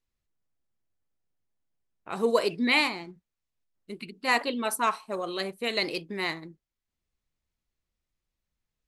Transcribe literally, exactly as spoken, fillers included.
هو ادمان. انت جبتها كلمة صح، والله فعلا ادمان.